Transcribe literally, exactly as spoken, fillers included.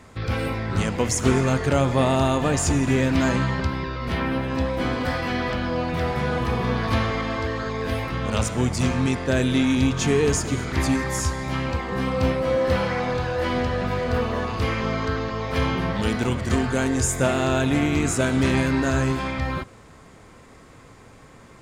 Небо взвыло кровавой сиреной, разбудив металлических птиц. Мы друг друга не стали заменой.